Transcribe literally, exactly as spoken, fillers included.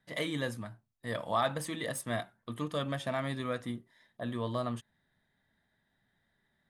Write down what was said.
مش اي لازمه هي، وقعد بس يقول لي اسماء. قلت له طيب ماشي، انا اعمل ايه دلوقتي؟ قال لي والله انا مش